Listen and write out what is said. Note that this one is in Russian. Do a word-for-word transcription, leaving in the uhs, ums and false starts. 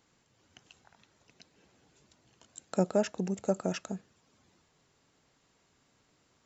какашка будь какашка